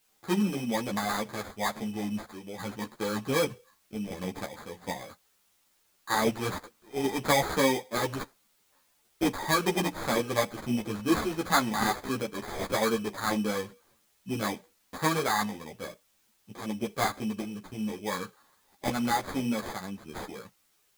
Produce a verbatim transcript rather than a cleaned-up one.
Couldn't be more than my eye test watching Jaden Struble has looked very good in the N H L so far. I just, it's also, I just, it's hard to get excited about this team because this is the time last year that they started to kind of, you know, turn it on a little bit and kind of get back into being the team they were, and I'm not seeing those signs this year.